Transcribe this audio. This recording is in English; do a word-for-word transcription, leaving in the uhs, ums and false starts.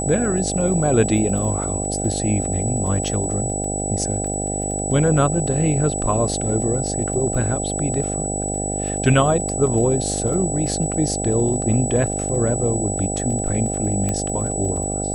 "There is no melody in our hearts this evening, my children," he said. "When another day has passed over us, it will perhaps be different. Tonight, the voice so recently stilled in death forever would be too painfully missed by all of us.